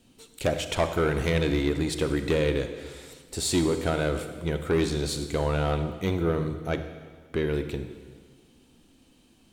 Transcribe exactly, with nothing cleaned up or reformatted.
catch Tucker and Hannity at least every day to to see what kind of, you know, craziness is going on. Ingram, I barely can